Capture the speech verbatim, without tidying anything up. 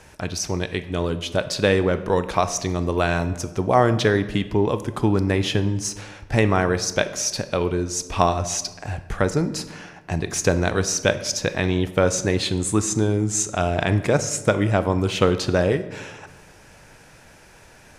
I just want to acknowledge that today we're broadcasting on the lands of the Wurundjeri people of the Kulin Nations, pay my respects to elders past, present, and extend that respect to any First Nations listeners uh, and guests that we have on the show today.